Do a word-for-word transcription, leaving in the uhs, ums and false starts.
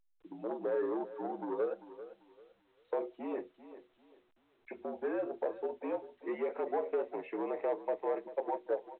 todo mundo, é eu, tudo, né? Só que, tipo, beleza, passou o tempo, e acabou a festa, né? Chegou naquelas quatro horas que acabou a festa.